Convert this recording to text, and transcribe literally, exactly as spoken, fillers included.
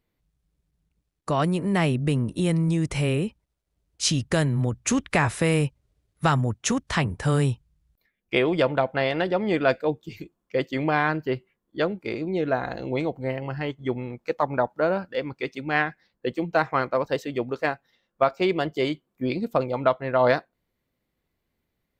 Có những ngày bình yên như thế, chỉ cần một chút cà phê và một chút thảnh thơi. Kiểu giọng đọc này nó giống như là câu chuyện kể chuyện ma anh chị. Giống kiểu như là Nguyễn Ngọc Ngạn mà hay dùng cái tông đọc đó, đó để mà kể chuyện ma, thì chúng ta hoàn toàn có thể sử dụng được ha. Và khi mà anh chị chuyển cái phần giọng đọc này rồi á,